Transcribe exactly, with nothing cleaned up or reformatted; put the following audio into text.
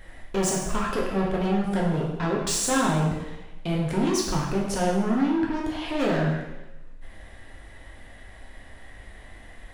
is a pocket opening from the outside, and these pockets are lined with hair.